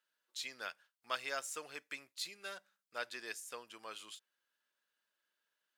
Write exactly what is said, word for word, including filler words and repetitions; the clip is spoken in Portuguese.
Tina, uma reação repentina na direção de uma justiça